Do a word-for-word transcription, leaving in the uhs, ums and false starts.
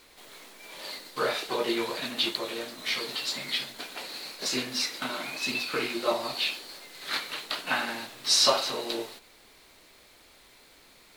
breath body or energy body, I'm not sure the distinction, seems uh, seems pretty large and subtle